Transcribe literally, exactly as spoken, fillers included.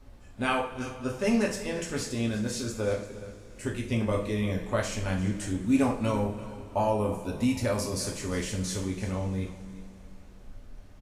Now, the, the thing that's interesting, and this is the, the tricky thing about getting a question on YouTube, we don't know all of the details of the situation, so we can only